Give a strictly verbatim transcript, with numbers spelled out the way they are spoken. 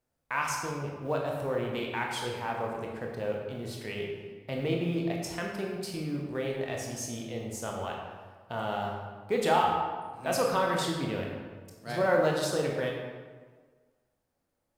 asking what authority they actually have over the crypto industry and maybe attempting to rein the S E C in somewhat. Uh, good job. That's what Congress should be doing. That's right. What our legislative branch